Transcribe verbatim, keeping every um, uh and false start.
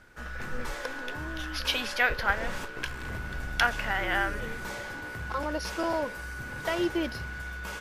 It's cheese joke time. Okay, um... I'm gonna score! David!